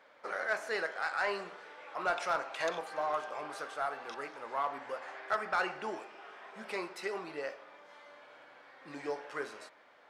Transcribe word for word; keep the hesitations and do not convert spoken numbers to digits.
Like I say, like I, I ain't, I'm not trying to camouflage the homosexuality, the rape, and the robbery, but everybody do it. You can't tell me that New York prisons